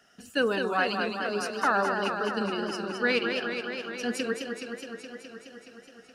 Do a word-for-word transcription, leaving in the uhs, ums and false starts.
Methuen riding in Poe's car when they heard the news of the radio. Since it was